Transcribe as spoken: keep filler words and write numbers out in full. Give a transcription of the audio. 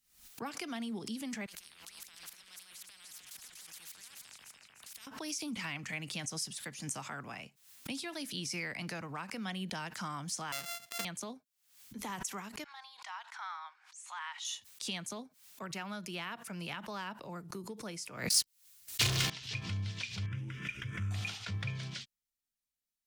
Rocket Money will even try to stop wasting time trying to cancel subscriptions the hard way. Make your life easier and go to rocketmoney.com slash cancel. That's rocketmoney.com slash cancel or download the app from the Apple app or Google Play stores.